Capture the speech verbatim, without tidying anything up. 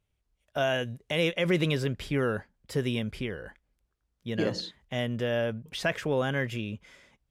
uh, any, everything is impure to the impure, you know, yes. and uh, sexual energy